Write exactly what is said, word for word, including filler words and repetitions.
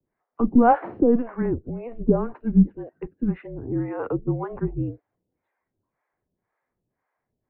A glass-sided ramp leads down to the basement exhibition area of the Wonder Theme.